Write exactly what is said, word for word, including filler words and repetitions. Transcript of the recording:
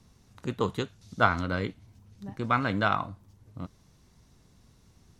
cái tổ chức đảng ở đấy, cái ban lãnh đạo